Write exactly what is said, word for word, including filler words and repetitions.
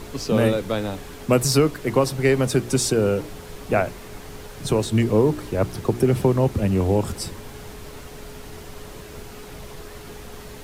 Of zo, nee. bijna. Maar het is ook... Ik was op een gegeven moment zo tussen... Uh, ja, zoals nu ook. Je hebt de koptelefoon op en je hoort...